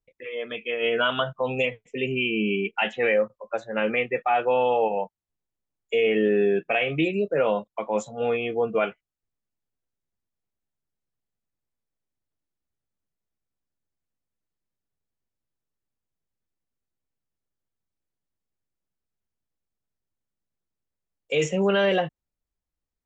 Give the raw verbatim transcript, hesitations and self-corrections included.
Eh, me quedé nada más con Netflix y H B O. Ocasionalmente pago el Prime Video, pero para cosas muy puntuales. Esa es una de las